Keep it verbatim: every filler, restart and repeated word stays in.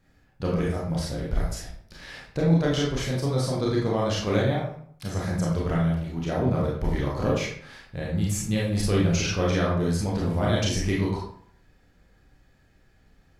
dobrej atmosfery pracy. Temu także poświęcone są dedykowane szkolenia. Zachęcam do brania w nich udziału, nawet po wielokroć. Nic nie, nie stoi na przeszkodzie, aby zmotywowania czy z jakiego